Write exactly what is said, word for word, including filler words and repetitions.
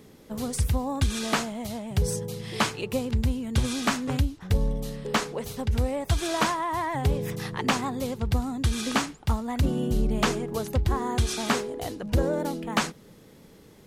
I was formless. You gave me a new name with a breath of life. I now live abundantly. All I needed was the power and the blood on kind.